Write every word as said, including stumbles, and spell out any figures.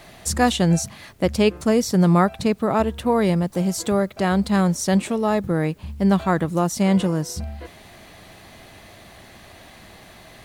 Discussions that take place in the Mark Taper Auditorium at the historic downtown Central Library in the heart of Los Angeles.